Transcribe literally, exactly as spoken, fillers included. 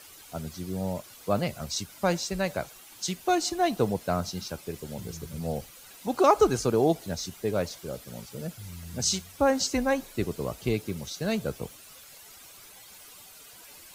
あの自分はね、あの失敗してないから、失敗してないと思って安心しちゃってると思うんですけども、僕は後でそれ大きなしっぺ返しだと思うんですよね。失敗してないっていうことは経験もしてないんだと。